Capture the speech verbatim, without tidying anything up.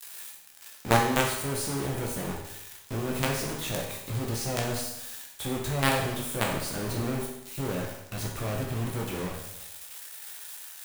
One must foresee everything. In the case of a Czech, he decides to retire into France and to live here as a private individual.